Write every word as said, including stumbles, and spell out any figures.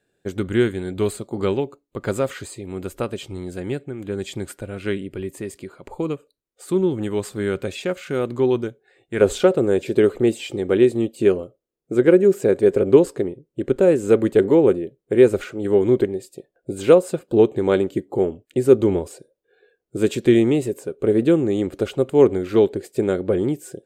Между бревен и досок уголок, показавшийся ему достаточно незаметным для ночных сторожей и полицейских обходов, сунул в него свое отощавшее от голода и расшатанное четырехмесячной болезнью тело, загородился от ветра досками и, пытаясь забыть о голоде, резавшем его внутренности, сжался в плотный маленький ком и задумался. За четыре месяца, проведенные им в тошнотворных желтых стенах больницы,